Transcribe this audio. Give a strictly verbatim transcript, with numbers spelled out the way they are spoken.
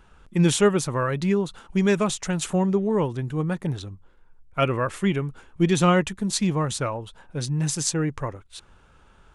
In the service of our ideals, we may thus transform the world into a mechanism. Out of our freedom, we desire to conceive ourselves as necessary products.